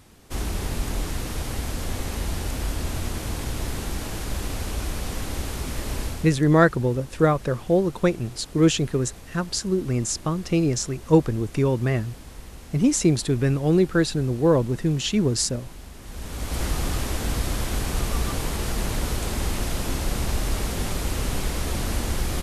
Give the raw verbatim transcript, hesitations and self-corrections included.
It is remarkable that throughout their whole acquaintance, Grushenka was absolutely and spontaneously open with the old man, and he seems to have been the only person in the world with whom she was so.